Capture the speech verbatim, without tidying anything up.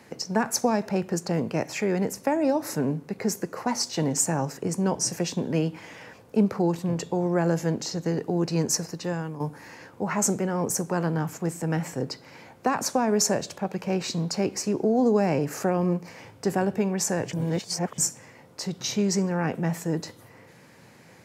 That's why papers don't get through, and it's very often because the question itself is not sufficiently important or relevant to the audience of the journal, or hasn't been answered well enough with the method. That's why research to publication takes you all the way from developing research to choosing the right method,